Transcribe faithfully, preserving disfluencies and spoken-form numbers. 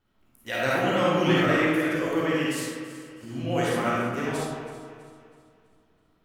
Ja, dat vond ik wel moeilijk. Maar ik vind het ook wel weer iets moois. Maar dit was